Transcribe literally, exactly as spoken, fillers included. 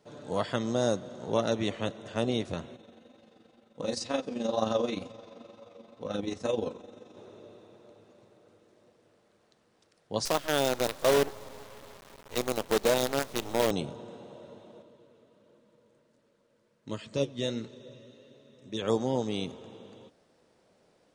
وحماد وأبي حنيفة وإسحاق بن راهويه وأبي ثور. وصح هذا القول ابن قدامة في المغني محتجا بعموم